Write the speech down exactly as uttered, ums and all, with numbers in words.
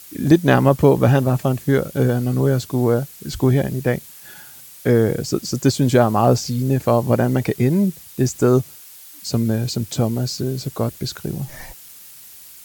lidt nærmere på, hvad han var for en fyr, øh, når nu jeg skulle, øh, skulle herind i dag. Øh, så, så det synes jeg er meget sigende for, hvordan man kan ende det sted, som, øh, som Thomas øh, så godt beskriver.